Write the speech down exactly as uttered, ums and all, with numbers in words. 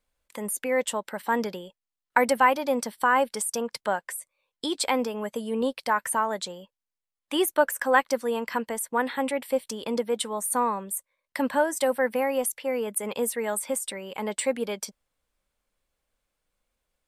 and spiritual profundity, are divided into five distinct books, each ending with a unique doxology. These books collectively encompass one hundred fifty individual psalms, composed over various periods in Israel's history and attributed to